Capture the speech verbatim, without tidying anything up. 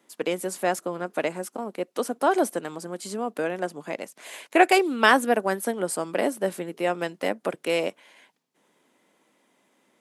experiencias feas con una pareja, es como que, o sea, todos los tenemos, y muchísimo peor en las mujeres. Creo que hay más vergüenza en los hombres, definitivamente, porque